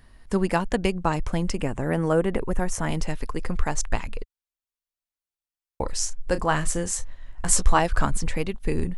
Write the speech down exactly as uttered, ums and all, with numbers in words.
though we got the big biplane together and loaded it with our scientifically compressed baggage. Of course, the glasses, a supply of concentrated food,